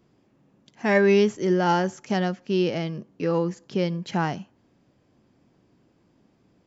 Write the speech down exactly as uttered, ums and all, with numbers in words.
Harry's Elias Kenneth Kee and Yeo Kian Chai